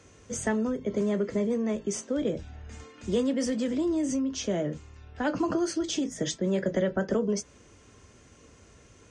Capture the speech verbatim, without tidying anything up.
Со мной это необыкновенная история. Я не без удивления замечаю, как могло случиться, что некоторые подробности